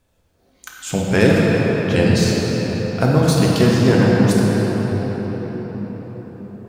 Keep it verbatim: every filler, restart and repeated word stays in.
Son père, James, amorce les casiers à l'embauche.